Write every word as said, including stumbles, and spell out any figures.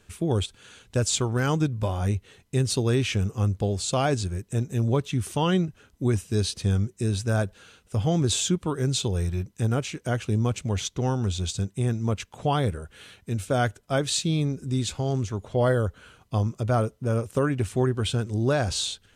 forced that's surrounded by insulation on both sides of it. And and what you find with this, Tim, is that the home is super insulated and actually much more storm resistant and much quieter. In fact, I've seen these homes require um, about, about thirty to forty percent less